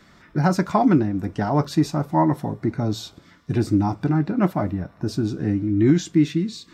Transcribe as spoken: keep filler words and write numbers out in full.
It has a common name, the Galaxy siphonophore, because it has not been identified yet. This is a new species